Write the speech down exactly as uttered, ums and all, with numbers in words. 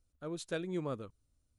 I was telling you, mother.